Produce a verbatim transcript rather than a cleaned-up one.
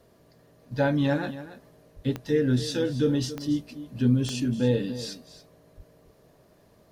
Damiens était le seul domestique de Monsieur Bèze.